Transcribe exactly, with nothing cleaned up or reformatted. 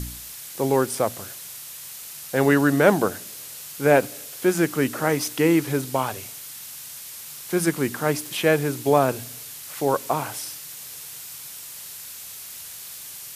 the Lord's Supper. And we remember that physically Christ gave his body. Physically Christ shed his blood for us.